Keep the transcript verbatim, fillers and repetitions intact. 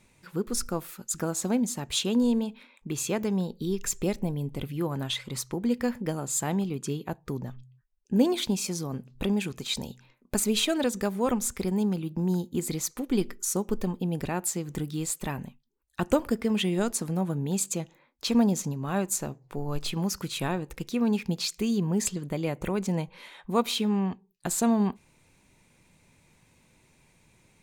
выпусков с голосовыми сообщениями, беседами и экспертными интервью о наших республиках голосами людей оттуда. Нынешний сезон, промежуточный, посвящен разговорам с коренными людьми из республик с опытом иммиграции в другие страны. О том, как им живется в новом месте, чем они занимаются, по чему скучают, какие у них мечты и мысли вдали от родины. В общем, о самом